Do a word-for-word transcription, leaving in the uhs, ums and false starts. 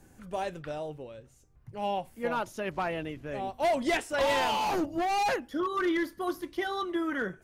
By the bell, boys. Oh, fuck. You're not safe by anything. Uh, oh, yes, I am. Oh, what? Tootie, you're supposed to kill him, Duder.